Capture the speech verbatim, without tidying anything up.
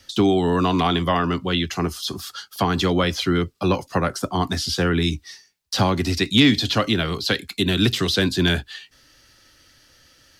store or an online environment where you're trying to sort of find your way through a, a lot of products that aren't necessarily targeted at you to try, you know, so in a literal sense, in a